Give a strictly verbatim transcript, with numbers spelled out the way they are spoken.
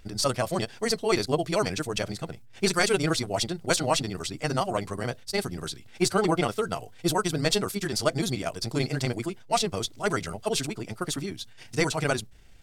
in Southern California, where he's employed as global P R manager for a Japanese company. He's a graduate of the University of Washington, Western Washington University, and the novel writing program at Stanford University. He's currently working on a third novel. His work has been mentioned or featured in select news media outlets, including Entertainment Weekly, Washington Post, Library Journal, Publishers Weekly, and Kirkus Reviews. Today we're talking about his